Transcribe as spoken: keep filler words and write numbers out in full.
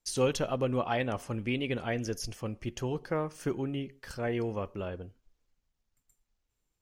Es sollte aber nur einer von wenigen Einsätzen von Piðþórka für Uni Craiova bleiben.